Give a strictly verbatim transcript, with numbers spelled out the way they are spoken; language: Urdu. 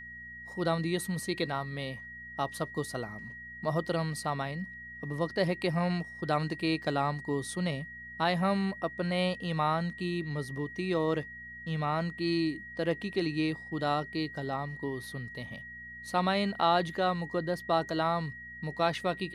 خداوند یسوع مسیح کے نام میں آپ سب کو سلام۔ محترم سامعین، اب وقت ہے کہ ہم خداوند کے کلام کو سنیں۔ آئے ہم اپنے ایمان کی مضبوطی اور ایمان کی ترقی کے لیے خدا کے کلام کو سنتے ہیں۔ سامعین، آج کا مقدس پاک کلام مکاشفہ کی